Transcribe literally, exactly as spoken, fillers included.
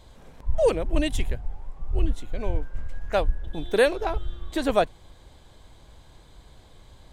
Bună, bunicică. Bunicică, nu... Da, un trenul, dar ce să faci?